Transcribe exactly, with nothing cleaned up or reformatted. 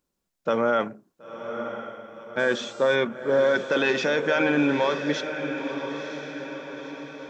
تمام. ماشي طيب، آه، انت ليه شايف يعني ان المواد مش